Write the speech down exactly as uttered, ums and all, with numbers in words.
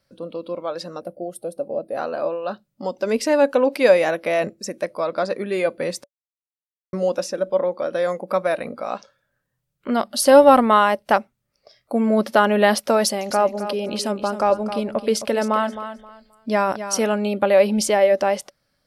tuntuu turvallisemmalta kuusitoistavuotiaalle olla. Mutta miksei vaikka lukion jälkeen, sitten kun alkaa se yliopisto, muuta siellä porukoilta jonkun kaverinkaan? No se on varmaa, että kun muutetaan yleensä toiseen kaupunkiin, kaupunkiin isompaan kaupunkiin, kaupunkiin opiskelemaan, opiskelemaan ja, ja siellä on niin paljon ihmisiä, joita ei